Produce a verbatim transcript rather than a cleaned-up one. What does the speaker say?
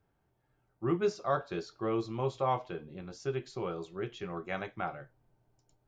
Rubus arcticus grows most often in acidic soils rich in organic matter.